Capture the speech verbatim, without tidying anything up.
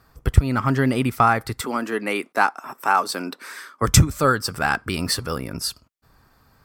between one hundred eighty-five to two hundred eight thousand, or two-thirds of that being civilians.